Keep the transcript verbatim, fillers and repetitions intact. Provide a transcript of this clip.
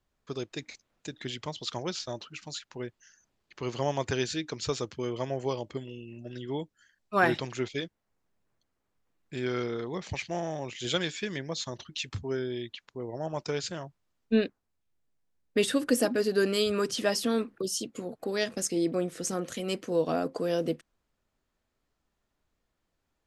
Faudrait peut-être peut-être que j'y pense parce qu'en vrai, c'est un truc, je pense, qui pourrait, qui pourrait vraiment m'intéresser. Comme ça, ça pourrait vraiment voir un peu mon, mon niveau et le Ouais. temps que je fais. Et euh, ouais, franchement, je l'ai jamais fait, mais moi, c'est un truc qui pourrait, qui pourrait vraiment m'intéresser, hein. Mm. Mais je trouve que ça peut te donner une motivation aussi pour courir parce que bon, il faut s'entraîner pour euh, courir des